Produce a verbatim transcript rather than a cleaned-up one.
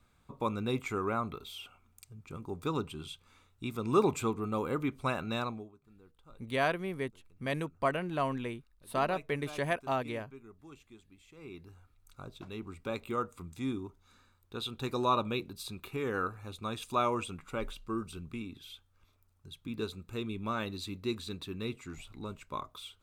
up on the nature around us. In jungle villages, even little children know every plant and animal within their touch. ਗਿਆਰਵੀਂ ਵਿੱਚ ਮੈਨੂੰ ਪੜ੍ਹਨ ਲਾਉਣ ਲਈ ਸਾਰਾ ਪਿੰਡ ਸ਼ਹਿਰ ਆ ਗਿਆ. Hides a neighbor's backyard from view. Doesn't take a lot of maintenance and care. Has nice flowers and attracts birds and bees. This bee doesn't pay me mind as he digs into nature's lunchbox.